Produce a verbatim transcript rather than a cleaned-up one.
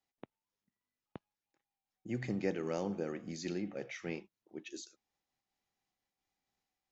You can get around very easily by train, which is